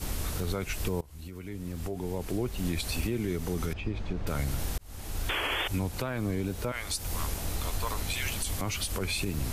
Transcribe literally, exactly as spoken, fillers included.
сказать, что явление Бога во плоти есть велие, благочестие, тайна. Но тайна или таинство, в котором зиждется наше спасение,